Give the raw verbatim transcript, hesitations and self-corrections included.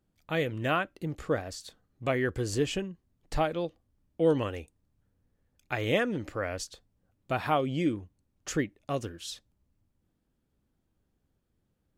I am not impressed by your position, title, or money. I am impressed by how you treat others.